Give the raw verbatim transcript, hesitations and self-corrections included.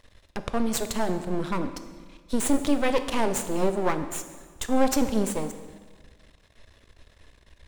Upon his return from the hunt, he simply read it carelessly over once, tore it in pieces,